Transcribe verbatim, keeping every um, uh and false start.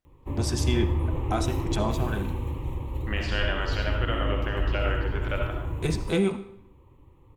No sé si has escuchado sobre él. Me suena, me suena, pero no lo tengo claro de qué se trata. Es, es